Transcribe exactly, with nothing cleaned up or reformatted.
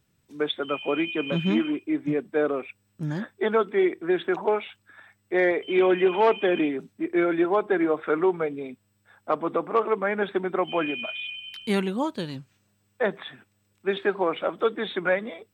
με στεναχωρεί και με θλίβει mm-hmm. ιδιαιτέρως ναι. είναι ότι δυστυχώς ε, οι, ολιγότεροι, οι ολιγότεροι ωφελούμενοι από το πρόγραμμα είναι στη Μητροπόλη μας. Οι ολιγότεροι. Έτσι. Δυστυχώς. Αυτό τι σημαίνει?